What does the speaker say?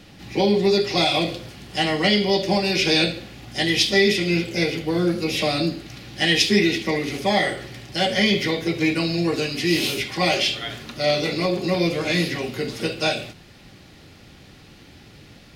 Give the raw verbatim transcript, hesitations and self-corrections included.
clothed with a cloud, and a rainbow upon his head, and his face as it were the sun, and his feet as pillars of fire. That angel could be no more than Jesus Christ. Uh, there, no, no other angel could fit that.